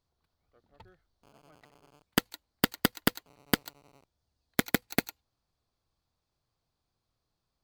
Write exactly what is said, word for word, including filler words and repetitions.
Dog Parker.